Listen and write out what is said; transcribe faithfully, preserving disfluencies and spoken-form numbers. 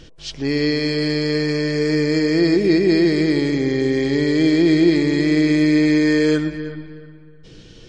شليل